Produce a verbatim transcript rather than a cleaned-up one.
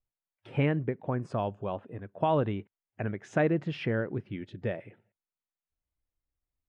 Can Bitcoin solve wealth inequality? And I'm excited to share it with you today.